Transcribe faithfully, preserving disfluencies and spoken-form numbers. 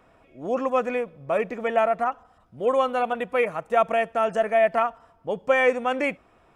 ఊర్లు వదిలి బయటికి వెళ్లారట. మూడు వందల మందిపై హత్యా ప్రయత్నాలు జరిగాయట. ముప్పై ఐదు మంది